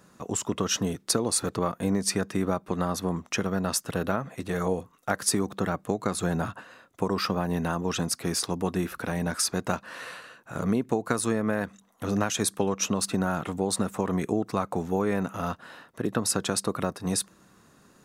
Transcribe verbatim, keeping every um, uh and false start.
uskutoční celosvetová iniciatíva pod názvom Červená streda. Ide o akciu, ktorá poukazuje na porušovanie náboženskej slobody v krajinách sveta. My poukazujeme v našej spoločnosti na rôzne formy útlaku, vojen a pritom sa častokrát nespomínajú